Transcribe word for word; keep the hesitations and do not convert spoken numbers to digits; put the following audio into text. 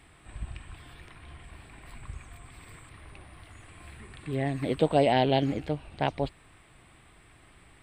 Yan, ito kay Alan ito. Tapos